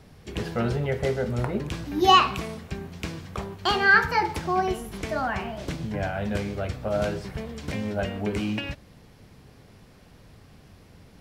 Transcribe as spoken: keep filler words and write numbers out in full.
Is Frozen your favorite movie? Yes. And also Toy Story. Yeah, I know you like Buzz and you like Woody.